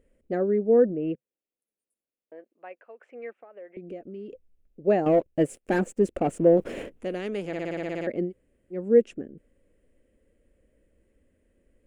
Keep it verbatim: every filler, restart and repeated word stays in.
Now reward me by coaxing your father to get me well as fast as possible, that I may have in of Richmond.